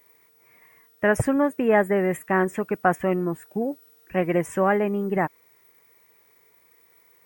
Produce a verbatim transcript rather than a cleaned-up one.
Tras unos días de descanso que pasó en Moscú, regresó a Leningrado.